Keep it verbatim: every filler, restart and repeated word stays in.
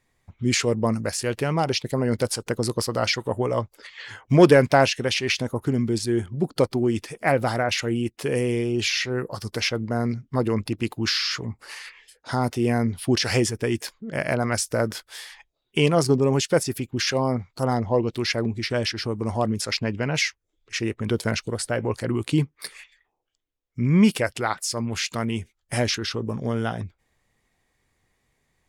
műsorban beszéltél már, és nekem nagyon tetszettek azok az adások, ahol a modern társkeresésnek a különböző buktatóit, elvárásait, és adott esetben nagyon tipikus, hát ilyen furcsa helyzeteit elemezted. Én azt gondolom, hogy specifikusan talán hallgatóságunk is elsősorban a harmincas, negyvenes, és egyébként ötvenes korosztályból kerül ki. Miket látsz a mostani elsősorban online